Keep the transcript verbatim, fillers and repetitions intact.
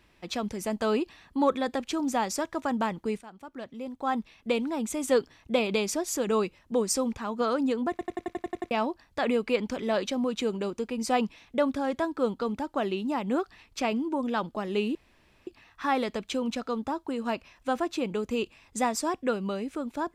Trong thời gian tới, một là tập trung rà soát các văn bản quy phạm pháp luật liên quan đến ngành xây dựng để đề xuất sửa đổi, bổ sung tháo gỡ những bất kéo, tạo điều kiện thuận lợi cho môi trường đầu tư kinh doanh, đồng thời tăng cường công tác quản lý nhà nước, tránh buông lỏng quản lý. Hai là tập trung cho công tác quy hoạch và phát triển đô thị, rà soát đổi mới phương pháp